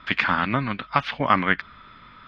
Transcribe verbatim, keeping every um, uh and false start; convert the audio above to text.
Afrikanern und Afroamerikanern.